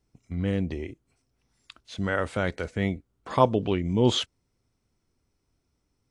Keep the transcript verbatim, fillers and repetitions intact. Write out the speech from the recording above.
mandate. As a matter of fact, I think probably most